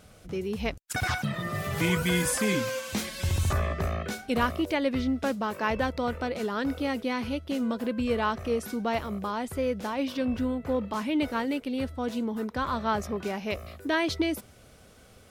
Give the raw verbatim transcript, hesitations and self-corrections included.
दे दी है। B B C Iraqi television पर बाकायदा तौर पर ऐलान किया गया है कि मगरबी इराक के सूबा अंबार से दाइश जंगजुओं को बाहर निकालने के लिए फौजी मुहिम का आगाज हो गया है। दाइश ने